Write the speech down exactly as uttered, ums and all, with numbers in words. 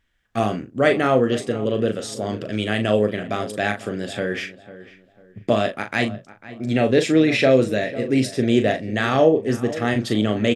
Um, right now we're just in a little bit of a slump. I mean, I know we're going to bounce back from this, Hirsch, but I, I, you know, this really shows that, at least to me, that now is the time to, you know, make